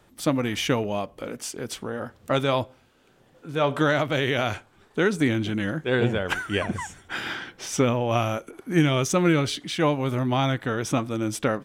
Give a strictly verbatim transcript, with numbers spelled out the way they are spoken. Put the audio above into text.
somebody show up, but it's it's rare. Or they'll they'll grab a. Uh, there's the engineer. There's our yes. So uh, you know, somebody will sh- show up with a harmonica or something and start